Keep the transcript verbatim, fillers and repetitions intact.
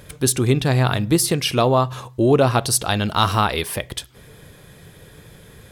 Bist du hinterher ein bisschen schlauer oder hattest einen Aha-Effekt?